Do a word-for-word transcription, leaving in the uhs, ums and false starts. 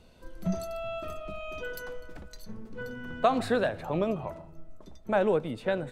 当时在城门口卖落地签的